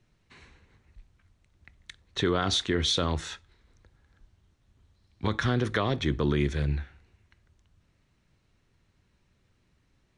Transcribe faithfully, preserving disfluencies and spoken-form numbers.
to ask yourself what kind of God you believe in.